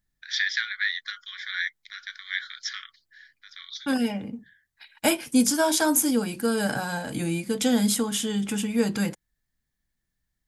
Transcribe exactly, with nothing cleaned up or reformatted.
学校里面一旦爆出来，大家都会喝茶那种。对，哎，你知道上次有一个呃有一个真人秀是就是乐队。